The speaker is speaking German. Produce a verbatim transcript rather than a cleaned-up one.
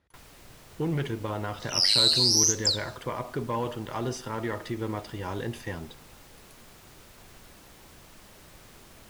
Unmittelbar nach der Abschaltung wurde der Reaktor abgebaut und alles radioaktive Material entfernt.